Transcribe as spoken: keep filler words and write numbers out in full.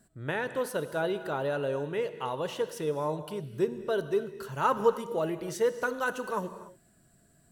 मैं तो सरकारी कार्यालयों में आवश्यक सेवाओं की दिन पर दिन खराब होती क्वॉलिटी से तंग आ चुका हूँ।